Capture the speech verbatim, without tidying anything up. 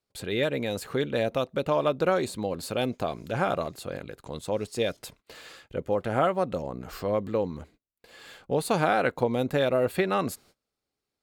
regeringens skyldighet att betala dröjsmålsränta. Det här alltså enligt konsortiet. Reporter här var Dan Sjöblom. Och så här kommenterar finans